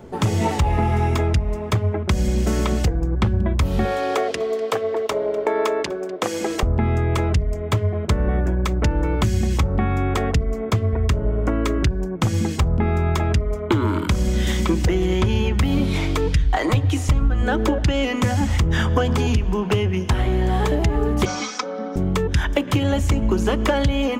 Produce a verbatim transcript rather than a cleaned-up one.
Nakupenda wajibu baby I love you. Kila siku za kalenda